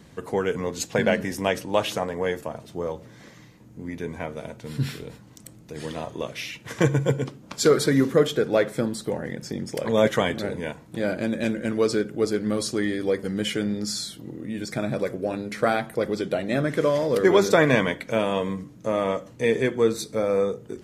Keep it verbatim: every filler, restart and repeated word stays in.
record it, and it'll just play back these nice, lush-sounding WAV files. Well, we didn't have that, and uh, they were not lush. so, so you approached it like film scoring, it seems like. Well, I tried to, right? yeah. Yeah, and, and, and was it was it mostly like the missions? You just kind of had like one track. Like, was it dynamic at all? Or it was, was it... dynamic. Um, uh, it, it was uh,